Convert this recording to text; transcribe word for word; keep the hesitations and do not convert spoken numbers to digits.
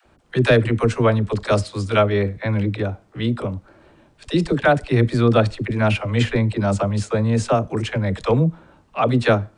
Vitaj pri počúvaní podcastu Zdravie, energia, výkon. V týchto krátkych epizódach ti prinášam myšlienky na zamyslenie sa určené k tomu, aby ťa